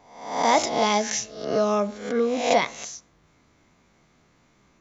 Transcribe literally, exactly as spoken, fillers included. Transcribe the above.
that likes your blue dress.